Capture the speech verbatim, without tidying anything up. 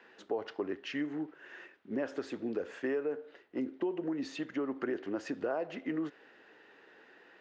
transporte coletivo nesta segunda-feira em todo o município de Ouro Preto, na cidade e nos